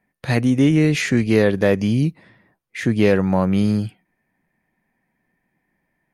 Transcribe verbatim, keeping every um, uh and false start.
پدیده شوگر ددی، شوگر مامی